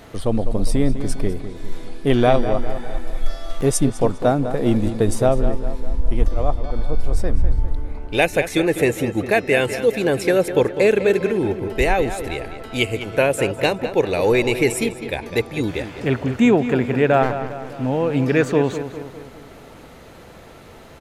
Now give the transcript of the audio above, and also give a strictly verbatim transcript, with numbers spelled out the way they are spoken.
Somos conscientes que el agua es importante e indispensable en el trabajo que nosotros hacemos. Las acciones en Cincucate han sido financiadas por Hermer Group de Austria y ejecutadas en campo por la O N G Cívica de Piura. El cultivo que le genera, ¿no?, ingresos